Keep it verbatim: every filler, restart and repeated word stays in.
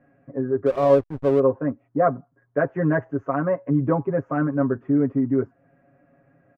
Is it go, oh, it's just a little thing. Yeah, that's your next assignment, and you don't get assignment number two until you do it.